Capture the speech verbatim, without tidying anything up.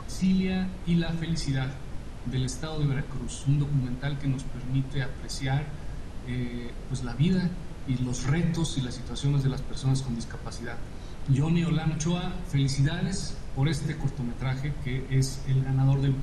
Cilia y la felicidad del estado de Veracruz, un documental que nos permite apreciar eh, pues la vida y los retos y las situaciones de las personas con discapacidad. Johnny Olam Ochoa, felicidades por este cortometraje que es el ganador del